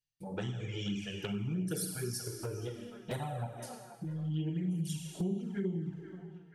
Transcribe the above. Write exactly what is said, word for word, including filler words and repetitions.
da igreja, então muitas coisas que eu fazia era lá. E eu lembro de como eu